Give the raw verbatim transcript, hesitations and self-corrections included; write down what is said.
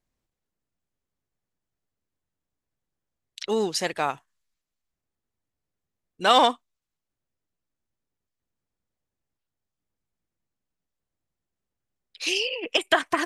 Uh, cerca. No. Esto está